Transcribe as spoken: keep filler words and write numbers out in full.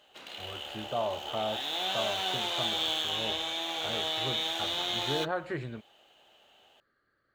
我知道他到线上的时候还有机会看。你觉得他的剧情怎么？